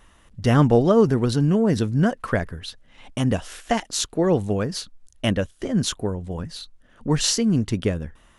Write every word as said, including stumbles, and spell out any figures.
Down below there was a noise of nutcrackers, and a fat squirrel voice and a thin squirrel voice were singing together.